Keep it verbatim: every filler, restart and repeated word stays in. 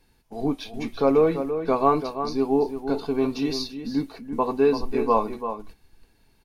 Route du Caloy, quarante, zéro quatre-vingt-dix, Luc, Bardez et Vargues.